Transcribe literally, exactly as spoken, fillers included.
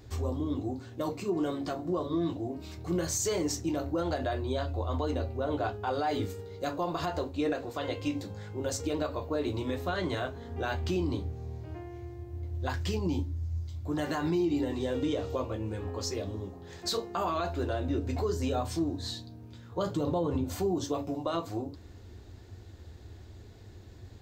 wa Mungu, na ukiwa unamtambua Mungu, kuna sense inakuanga ndani yako ambayo inakuanga alive, ya kwamba hata ukienda kufanya kitu unasikianga kwa kweli nimefanya, lakini lakini kuna dhamiri inaniambia kwamba nimemkosea Mungu. So hawa watu wanaambiwa because they are fools. Watu ambao ni fools, wapumbavu,